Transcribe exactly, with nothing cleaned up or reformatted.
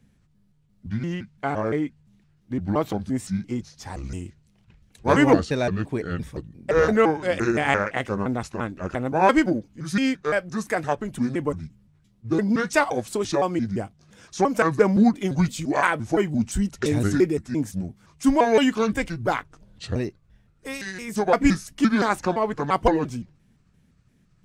B R A. They brought something C H Charlie. What people shall I quit? Uh, no, uh, I, I can understand. I can understand. People, you see, uh, this can happen to anybody. The nature of social media. Sometimes the mood in which you are before you will tweet and say the things. No, tomorrow you can take it back. Charlie, it's so Kiddy has come out with an apology.